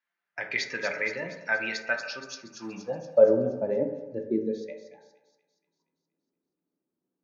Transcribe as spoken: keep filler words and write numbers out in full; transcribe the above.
Aquesta darrera havia estat substituïda per una paret de pedra seca.